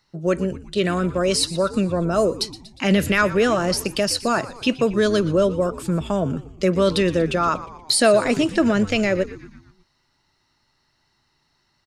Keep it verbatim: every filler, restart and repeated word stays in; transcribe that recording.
wouldn't, you know, embrace working remote and have now realized that, guess what? People really will work from home. They will do their job. So I think the one thing I would